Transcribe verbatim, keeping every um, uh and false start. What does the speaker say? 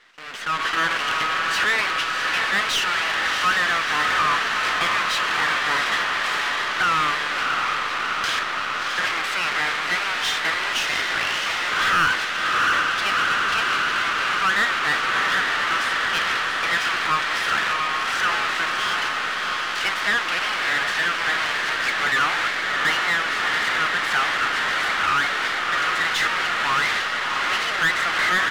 self-happy through eventually funnel back home, energy out back. Um, I can say that eventually, ha, can can funnel back in in a football cycle. So for me, instead of getting there, instead of letting things run out, right now it's for myself, I'm focusing on the things I truly want, making myself happy.